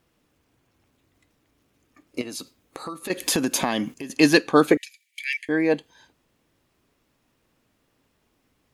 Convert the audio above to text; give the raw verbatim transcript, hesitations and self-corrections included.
It is perfect to the time. Is, is it perfect to the time period?